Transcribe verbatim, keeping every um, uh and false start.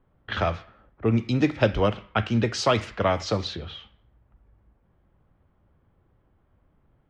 uchaf rhwng un deg pedwar ac un deg saith gradd Celsius.